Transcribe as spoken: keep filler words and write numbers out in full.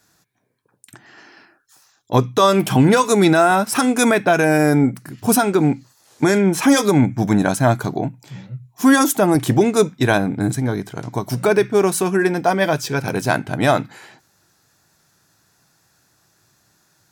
어떤 경력금이나 상금에 따른 포상금은 상여금 부분이라 생각하고 훈련 수당은 기본급이라는 생각이 들어요. 그러니까 국가대표로서 흘리는 땀의 가치가 다르지 않다면